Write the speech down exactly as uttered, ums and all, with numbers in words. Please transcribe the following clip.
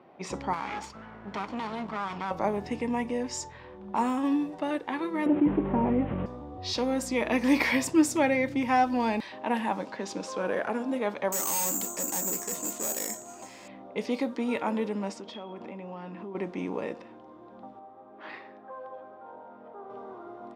be surprised. Definitely growing up, I would pick in my gifts, um, but I would rather be surprised. Show us your ugly Christmas sweater if you have one. I don't have a Christmas sweater. I don't think I've ever owned an ugly Christmas sweater. If you could be under the mistletoe with anyone, who would it be with?